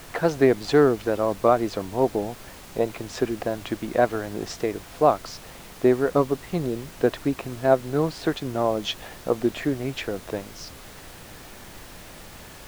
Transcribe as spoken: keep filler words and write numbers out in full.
Because they observed that all bodies are mobile, and considered them to be ever in a state of flux, they were of opinion that we can have no certain knowledge of the true nature of things.